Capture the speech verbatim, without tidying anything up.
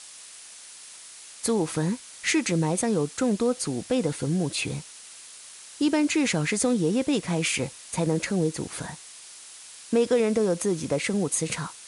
祖坟是指埋葬有众多祖辈的坟墓群，一般至少是从爷爷辈开始才能称为祖坟。每个人都有自己的生物磁场，